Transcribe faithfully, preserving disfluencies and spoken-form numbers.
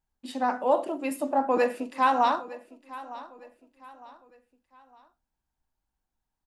tirar outro visto para poder ficar lá.